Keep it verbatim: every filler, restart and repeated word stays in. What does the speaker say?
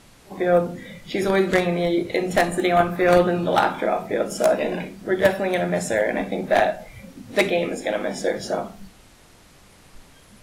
field. She's always bringing the intensity on field and the laughter off field, so I think we're definitely going to miss her, and I think that the game is going to miss her. So.